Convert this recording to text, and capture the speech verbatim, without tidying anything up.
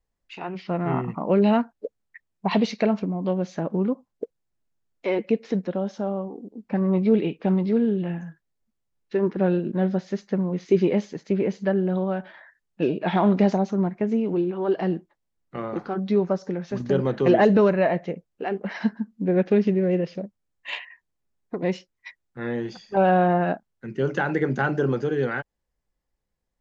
مش عارفة أنا امم هقولها. ما بحبش الكلام في الموضوع بس هقوله. آه، جيت في الدراسة وكان مديول إيه؟ كان مديول سنترال نيرفس سيستم والسي في اس. السي في اس ده اللي هو ال- احنا قلنا الجهاز العصبي المركزي، واللي هو القلب، اه الكارديو فاسكولار سيستم، القلب والديرماتولوجي. والرئتين. القلب البيباتولوجي دي بعيدة شوية. ماشي. ماشي. ف- انت قلتي عندك امتحان ديرماتولوجي معاك؟